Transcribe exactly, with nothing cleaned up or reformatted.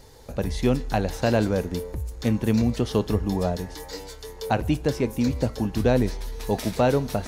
aparición a la Sala Alberdi, entre muchos otros lugares. Artistas y activistas culturales ocuparon pasillos